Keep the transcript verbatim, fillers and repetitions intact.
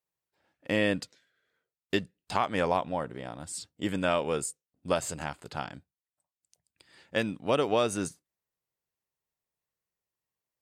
And it taught me a lot more, to be honest, even though it was less than half the time. And what it was is